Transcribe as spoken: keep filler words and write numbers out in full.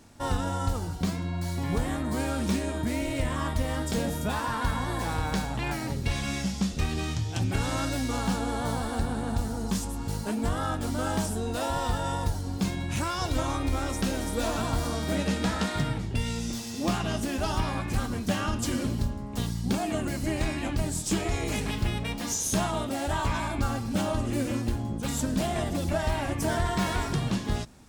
When will you be identified? Anonymous, anonymous love. How long must this love really last? What is it all coming down to? Will you reveal your mystery so that I might know you just a little better?